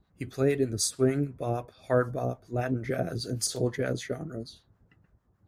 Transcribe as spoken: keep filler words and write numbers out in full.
He played in the swing, bop, hard bop, Latin jazz and soul jazz genres.